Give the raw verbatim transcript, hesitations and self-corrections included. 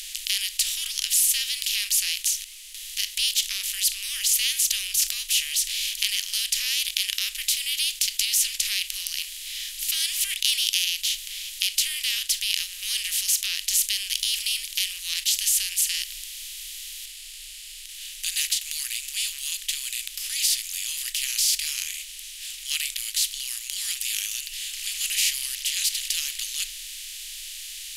and a total of seven campsites. The beach offers more sandstone sculptures and at low tide an opportunity to do some tide pooling. Fun for any age. It turned out to be a wonderful spot to spend the evening and watch the sunset. The next morning, we awoke to an increasingly overcast sky. Wanting to explore more of the island, we went ashore just in time to look